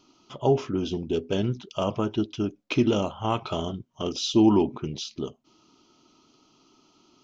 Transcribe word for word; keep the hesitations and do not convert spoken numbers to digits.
Nach Auflösung der Band arbeitete Killa Hakan als Solokünstler.